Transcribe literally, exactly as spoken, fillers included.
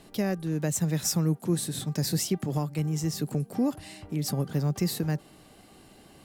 syndicats de bassins versants locaux se sont associés pour organiser ce concours. Ils sont représentés ce matin